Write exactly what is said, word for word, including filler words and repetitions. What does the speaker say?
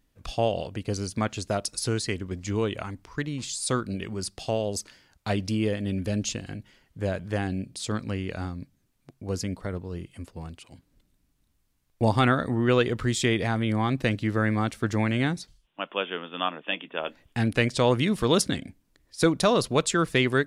Paul, because as much as that's associated with Julia, I'm pretty certain it was Paul's idea and invention that then certainly um, was incredibly influential. Well, Hunter, we really appreciate having you on. Thank you very much for joining us. My pleasure. It was an honor. Thank you, Todd. And thanks to all of you for listening. So tell us, what's your favorite